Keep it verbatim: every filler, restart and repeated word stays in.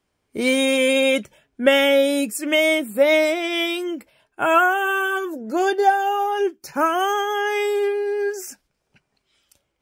It makes me think of good old times.